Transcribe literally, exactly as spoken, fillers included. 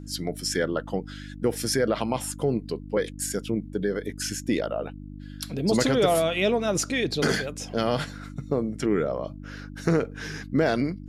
som officiella, det officiella Hamas-kontot på X. Jag tror inte det existerar. Det måste du göra. F- Elon älskar ju yttrandefrihet. Ja, jag tror det, va? Men